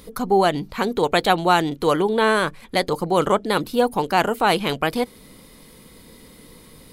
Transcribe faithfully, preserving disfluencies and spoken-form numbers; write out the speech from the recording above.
ขบวนทั้งตั๋วประจำวันตั๋วล่วงหน้าและตั๋วขบวนรถนำเที่ยวของการรถไฟแห่งประเทศ